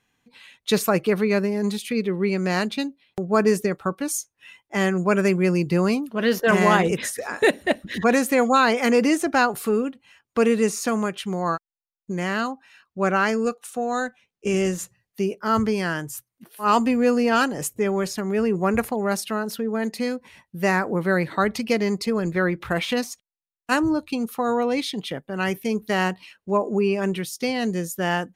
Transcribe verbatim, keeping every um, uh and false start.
just like every other industry, to reimagine what is their purpose and what are they really doing? What is their and why? It's, uh, what is their why? And it is about food, but it is so much more. Now, what I look for is the ambiance. I'll be really honest. There were some really wonderful restaurants we went to that were very hard to get into and very precious. I'm looking for a relationship. And I think that what we understand is that